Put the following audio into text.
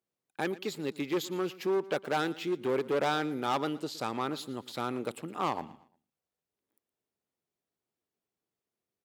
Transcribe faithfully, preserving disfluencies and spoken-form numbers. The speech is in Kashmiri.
امہِ کِس نٔتیٖجس منٛز چھُ ٹکرانٕچہِ دورِ دوران ناون تہٕ سامانس نۄقصان گژھُن عام۔